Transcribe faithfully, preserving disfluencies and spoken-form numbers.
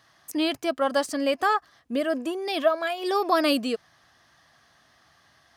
नृत्य प्रदर्शनले त मेरो दिन नै रमाइलो बनाइदियो।